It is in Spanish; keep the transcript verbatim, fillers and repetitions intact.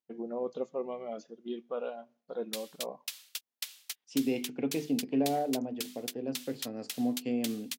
de alguna u otra forma me va a servir para, para el nuevo trabajo. Sí, de hecho creo que siento que la, la mayor parte de las personas como que